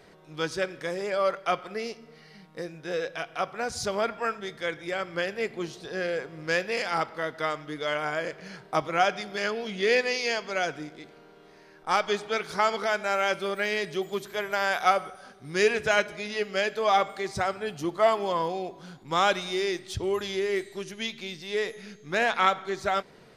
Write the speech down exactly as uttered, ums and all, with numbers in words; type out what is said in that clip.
वचन कहे और अपनी अपना समर्पण भी कर दिया। मैंने कुछ मैंने आपका काम बिगाड़ा है, अपराधी मैं हूं, ये नहीं है अपराधी। आप इस पर खामखा नाराज हो रहे हैं, जो कुछ करना है आप मेरे साथ कीजिए, मैं तो आपके सामने झुका हुआ हूं, मारिए छोड़िए कुछ भी कीजिए, मैं आपके सामने